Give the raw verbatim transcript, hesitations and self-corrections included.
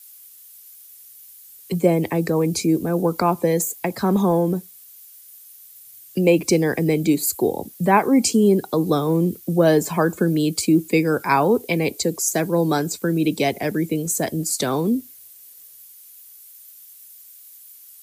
Then I go into my work office, I come home, make dinner, and then do school. That routine alone was hard for me to figure out, and it took several months for me to get everything set in stone.